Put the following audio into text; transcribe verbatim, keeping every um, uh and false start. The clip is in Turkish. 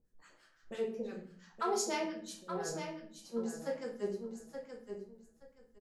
Bırakırım. Ama şey, ama şey, şimdi biz takız dedim, biz takız dedim, biz takız dedim.